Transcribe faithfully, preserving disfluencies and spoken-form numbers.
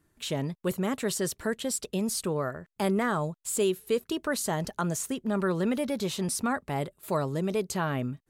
with mattresses purchased in-store. And now, save fifty percent on the Sleep Number Limited Edition Smart Bed for a limited time.